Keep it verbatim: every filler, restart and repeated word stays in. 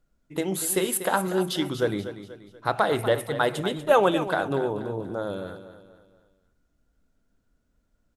Tem uns seis carros antigos ali. Rapaz, deve ter mais de milhão ali no, ca- no, no- na,